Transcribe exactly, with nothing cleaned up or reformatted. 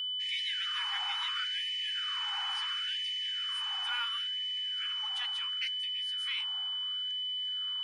Pero muchachos, este es el fin.